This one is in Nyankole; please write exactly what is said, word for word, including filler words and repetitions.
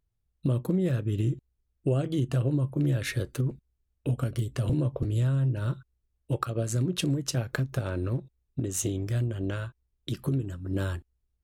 makumi abiri wagiitaho makumi ashatu okagiitaho makumi ana okabazamu kimwe kya kataano nizingana na ikumi na munaana.